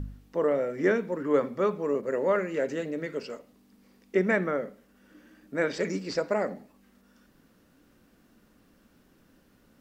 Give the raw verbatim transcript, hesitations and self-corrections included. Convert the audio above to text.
pour vieux, pour jouer un peu, pour, pour voir, il n'y a rien de mieux que ça. Et même, même celui qui s'apprend.